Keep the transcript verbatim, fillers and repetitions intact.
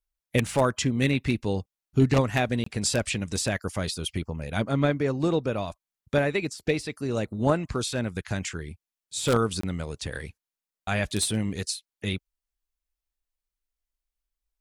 and far too many people who don't have any conception of the sacrifice those people made. I, I might be a little bit off, but I think it's basically like one percent of the country serves in the military. I have to assume it's a